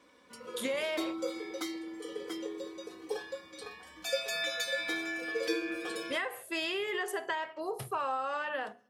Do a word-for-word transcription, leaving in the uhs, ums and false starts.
Que? Minha filha, você tá por fora.